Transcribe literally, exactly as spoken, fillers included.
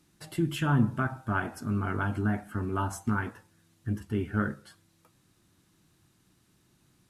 I have two giant bug bites on my right leg from last night, and they hurt.